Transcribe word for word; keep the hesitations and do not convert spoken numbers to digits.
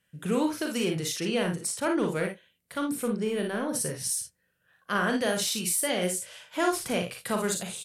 Growth of the industry and its turnover come from their analysis. And as she says, health tech covers a